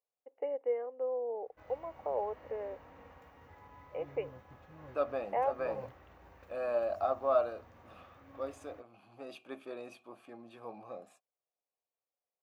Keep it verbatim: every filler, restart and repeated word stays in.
se perdendo uma com a outra. Enfim. Tá bem, é tá bem. É, agora, quais são minhas preferências por filme de romance?